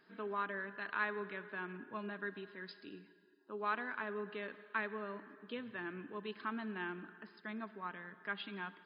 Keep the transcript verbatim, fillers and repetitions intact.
The water that I will give them will never be thirsty. The water I will give, I will give them will become in them a spring of water gushing up